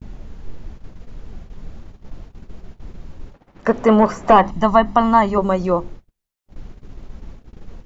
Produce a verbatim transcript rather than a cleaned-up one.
Как ты мог встать? Давай пальна, ё-моё!